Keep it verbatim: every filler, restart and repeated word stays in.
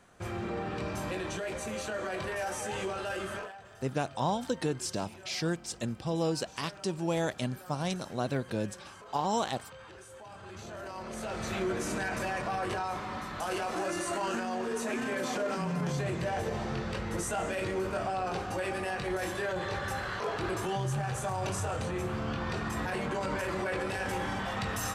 In a Drake t-shirt right there, I see you, I love you for that. They've got all the good stuff, shirts and polos, activewear, and fine leather goods, all at... What's up, G, with a snapback? All y'all, all y'all boys, what's going on? With a take care shirt on, appreciate that. What's up, baby, with the, uh, waving at me right there. With the Bulls hats on, what's up, G? How you doing, baby, waving at me?